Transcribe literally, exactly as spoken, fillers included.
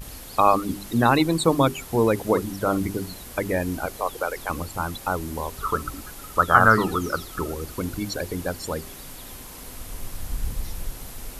Um, not even so much for like what he's done, because again, I've talked about it countless times. I love Twin Peaks. Like I, I absolutely adore Twin Peaks. I think that's like